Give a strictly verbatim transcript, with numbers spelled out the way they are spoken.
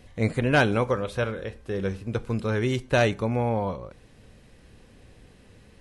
en general, ¿no? Conocer este, los distintos puntos de vista y cómo